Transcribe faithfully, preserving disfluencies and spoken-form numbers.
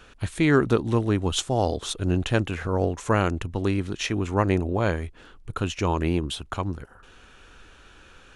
I fear that Lily was false and intended her old friend to believe that she was running away because John Eames had come there.